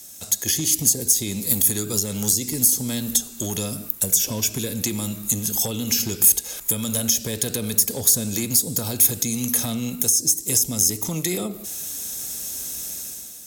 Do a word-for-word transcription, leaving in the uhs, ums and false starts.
Geschichten zu erzählen, entweder über sein Musikinstrument oder als Schauspieler, indem man in Rollen schlüpft. Wenn man dann später damit auch seinen Lebensunterhalt verdienen kann, das ist erstmal sekundär.